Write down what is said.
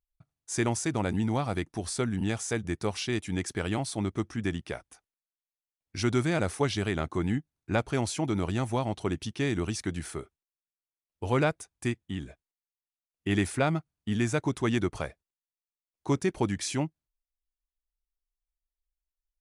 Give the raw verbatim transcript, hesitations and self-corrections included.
S'élancer dans la nuit noire avec pour seule lumière celle des torchers est une expérience on ne peut plus délicate. Je devais à la fois gérer l'inconnu, l'appréhension de ne rien voir entre les piquets et le risque du feu. Relate-t-il. Et les flammes, il les a côtoyées de près. Côté production,